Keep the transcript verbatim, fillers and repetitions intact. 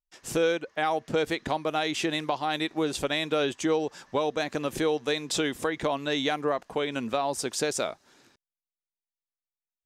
Third, Our Perfect Combination. In behind it was Fernando's Jewel. Well back in the field then to Freak on Knee, Yonder Up Queen and Val's Successor.